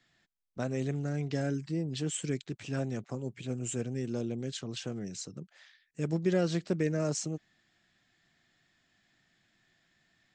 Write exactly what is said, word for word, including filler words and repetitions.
Ben elimden geldiğince sürekli plan yapan, o plan üzerine ilerlemeye çalışan bir insanım. E bu birazcık da beni aslında